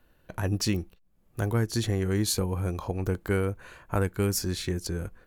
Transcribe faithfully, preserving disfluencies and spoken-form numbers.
安静。难怪之前有一首很红的歌，它的歌词写着